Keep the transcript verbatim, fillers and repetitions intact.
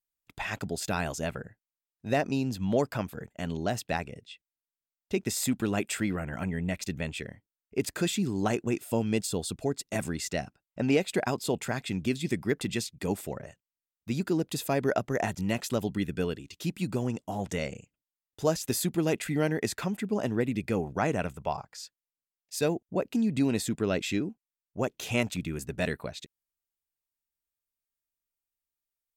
packable styles ever. That means more comfort and less baggage. Take the super light Tree Runner on your next adventure. Its cushy, lightweight foam midsole supports every step, and the extra outsole traction gives you the grip to just go for it. The eucalyptus fiber upper adds next-level breathability to keep you going all day. Plus, the super light Tree Runner is comfortable and ready to go right out of the box. So, what can you do in a super light shoe? What can't you do is the better question.